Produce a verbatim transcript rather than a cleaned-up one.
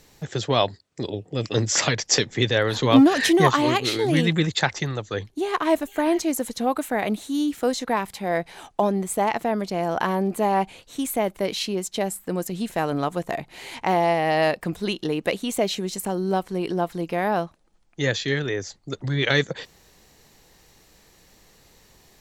as well. Little, little insider tip for you there as well. No, do you know, yeah, I actually... Really, really chatty and lovely. Yeah, I have a friend who's a photographer and he photographed her on the set of Emmerdale, and uh, he said that she is just the most... So he fell in love with her uh, completely, but he said she was just a lovely, lovely girl. Yeah, she really is. We, I've...